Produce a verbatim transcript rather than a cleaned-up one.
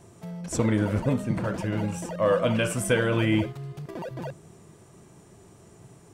So many of the villains in cartoons are unnecessarily